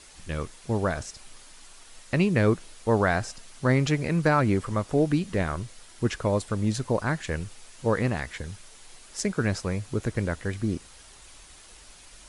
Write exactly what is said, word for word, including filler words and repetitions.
note, or rest. Any note or rest ranging in value from a full beat down, which calls for musical action or inaction, synchronously with the conductor's beat.